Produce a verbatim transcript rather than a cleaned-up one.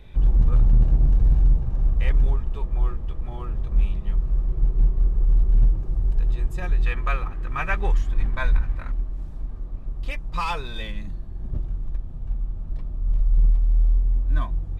YouTube è molto molto molto meglio. Tangenziale già imballata, ma ad agosto è imballata. Che palle! No,